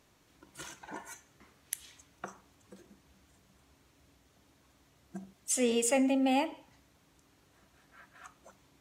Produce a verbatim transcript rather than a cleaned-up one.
สี่เซนติเมตร